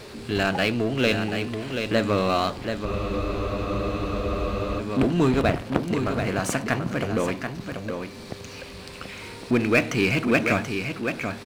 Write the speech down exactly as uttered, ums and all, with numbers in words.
là anh ấy muốn lên anh ấy muốn lên level level bốn mươi các bạn. bốn mươi các bạn là sát cánh với đồng đội cánh với đồng đội. Win quét thì hết quét rồi thì hết quét rồi.